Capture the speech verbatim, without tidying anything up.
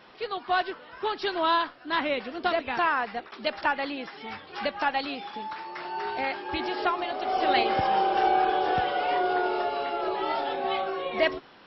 que não pode continuar na rede. Muito obrigada. Deputada, deputada Alice, deputada Alice, é, pedir só um minuto de silêncio. Dep